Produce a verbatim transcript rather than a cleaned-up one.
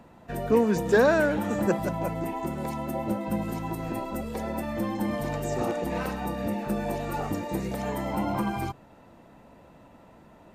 Como está?